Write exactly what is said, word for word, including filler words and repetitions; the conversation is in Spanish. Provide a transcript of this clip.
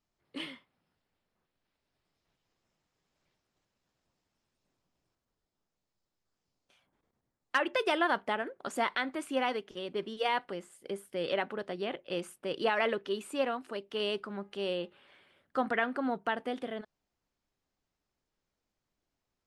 Ahorita ya lo adaptaron, o sea, antes sí era de que de día, pues, este, era puro taller, este, y ahora lo que hicieron fue que como que compraron como parte del terreno